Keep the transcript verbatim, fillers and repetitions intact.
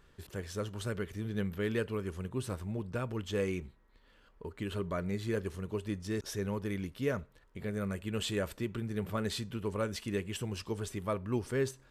Θα εξετάσουμε πώς θα επεκτείνουν την εμβέλεια του ραδιοφωνικού σταθμού Double J. Ο κύριος Αλμπανίζη, ραδιοφωνικός ντι τζέι σε νεότερη ηλικία, έκανε την ανακοίνωση αυτή πριν την εμφάνισή του το βράδυ της Κυριακής στο μουσικό φεστιβάλ Blue Fest